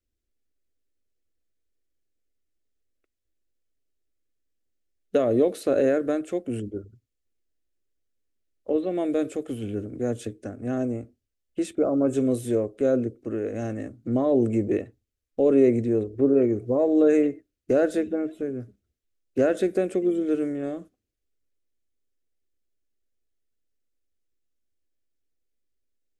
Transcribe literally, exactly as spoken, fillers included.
Ya yoksa eğer ben çok üzülürüm. O zaman ben çok üzülürüm gerçekten. Yani hiçbir amacımız yok. Geldik buraya yani mal gibi. Oraya gidiyoruz, buraya gidiyoruz. Vallahi gerçekten söylüyorum. Gerçekten çok üzülürüm ya.